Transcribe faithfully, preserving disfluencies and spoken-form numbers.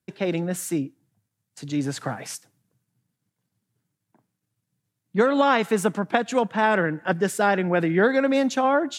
dedicating this seat to Jesus Christ. Your life is a perpetual pattern of deciding whether you're going to be in charge